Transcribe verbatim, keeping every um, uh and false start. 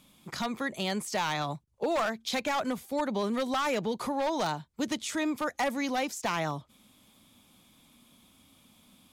comfort and style. Or check out an affordable and reliable Corolla with a trim for every lifestyle.